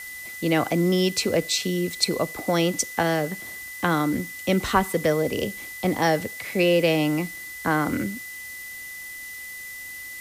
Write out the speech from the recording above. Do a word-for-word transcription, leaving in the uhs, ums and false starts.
you know, a need to achieve to a point of um, impossibility and of creating um,